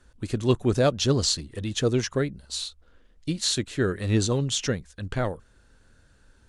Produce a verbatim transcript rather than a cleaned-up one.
We could look without jealousy at each other's greatness, each secure in his own strength and power.